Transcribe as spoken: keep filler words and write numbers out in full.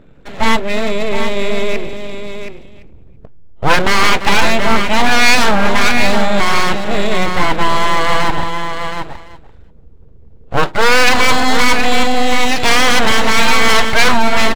وما كيد فرعون إلا في تباب وقال الذي آمن يا قوم